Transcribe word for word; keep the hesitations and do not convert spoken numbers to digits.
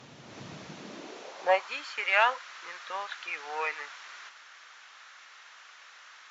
найди сериал ментовские войны.